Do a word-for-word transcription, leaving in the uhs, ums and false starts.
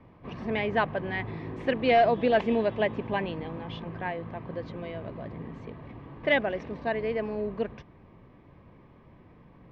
Što sam ja iz zapadne Srbije, obilazim uvek leti planine u našem kraju, tako da ćemo i ove godine sigurno. Trebali smo u stvari da idemo u Grčku.